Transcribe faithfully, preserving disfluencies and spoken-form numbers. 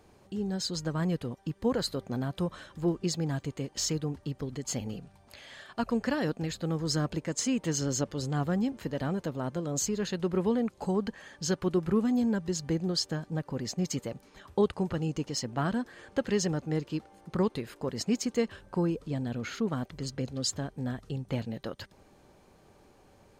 и на создавањето и порастот на НАТО во изминатите седум и пол децении. А кон крајот нешто ново за апликациите за запознавање, федералната влада лансираше доброволен код за подобрување на безбедноста на корисниците. Од компаниите ќе се бара да преземат мерки против корисниците кои ја нарушуваат безбедноста на интернетот.